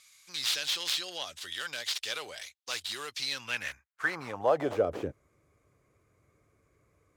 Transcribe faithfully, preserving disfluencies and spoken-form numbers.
Essentials you'll want for your next getaway, like European linen, premium luggage option,